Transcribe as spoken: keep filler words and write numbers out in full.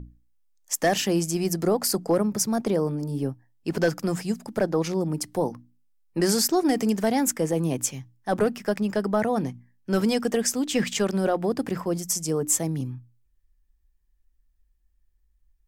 Старшая из девиц Брок с укором посмотрела на нее и, подоткнув юбку, продолжила мыть пол. Безусловно, это не дворянское занятие, а Броки как-никак бароны, но в некоторых случаях черную работу приходится делать самим.